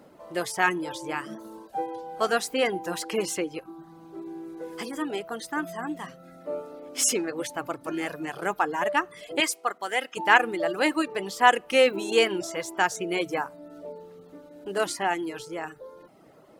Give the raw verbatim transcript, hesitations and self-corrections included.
Dos años ya. O doscientos, qué sé yo. Ayúdame, Constanza, anda. Si me gusta por ponerme ropa larga, es por poder quitármela luego y pensar qué bien se está sin ella. Dos años ya.